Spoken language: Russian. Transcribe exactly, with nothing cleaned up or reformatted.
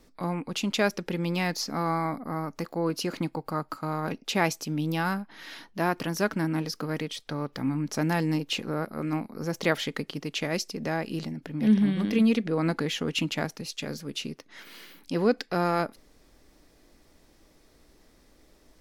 Очень часто применяют а, такую технику, как а, части меня. Да, транзактный анализ говорит, что там эмоциональные, ну, застрявшие какие-то части, да, или, например, mm-hmm. там, внутренний ребенок еще очень часто сейчас звучит. И вот а,